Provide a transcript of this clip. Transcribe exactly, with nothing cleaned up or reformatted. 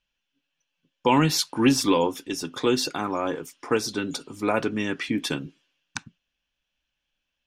Boris Gryzlov is a close ally of President Vladimir Putin.